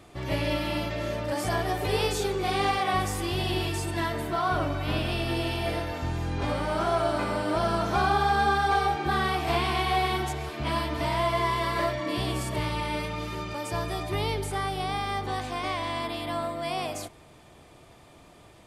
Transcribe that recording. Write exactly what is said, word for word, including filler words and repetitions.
Cause all the vision that I see is not for real. Oh, hold my hand and help me stand. Cause all the dreams I ever had, it always